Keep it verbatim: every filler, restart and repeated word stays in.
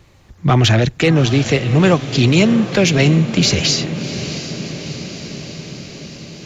Vamos a ver qué nos dice el número quinientos veintiséis.